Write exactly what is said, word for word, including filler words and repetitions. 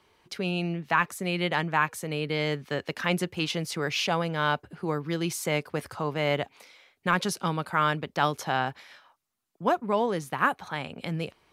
between vaccinated, unvaccinated, the, the kinds of patients who are showing up, who are really sick with COVID, not just Omicron, but Delta. What role is that playing in the